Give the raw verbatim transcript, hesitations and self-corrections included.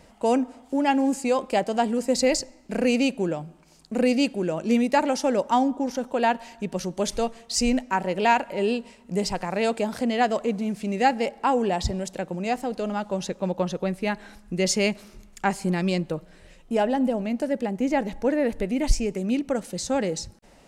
con un anuncio que a todas luces es ridículo. Ridículo, limitarlo solo a un curso escolar y, por supuesto, sin arreglar el desacarreo que han generado en infinidad de aulas en nuestra comunidad autónoma como consecuencia de ese hacinamiento. Y hablan de aumento de plantillas después de despedir a siete mil profesores.